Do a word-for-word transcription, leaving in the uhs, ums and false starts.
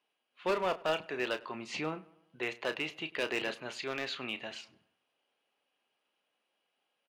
Forma parte de la Comisión de Estadística de las Naciones Unidas.